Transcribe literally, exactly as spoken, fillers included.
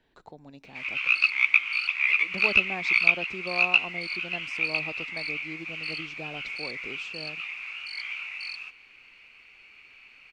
kommunikáltak. De volt egy másik narratíva, amelyik ugye nem szólalhatott meg egy évig, amíg a vizsgálat folyt, és